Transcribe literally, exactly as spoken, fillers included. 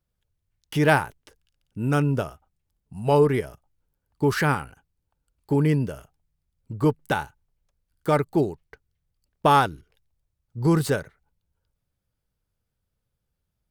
Kirat, Nand, Maurya, Kushan, Kuninda, Gupta, Karkot, Pal, Gurjar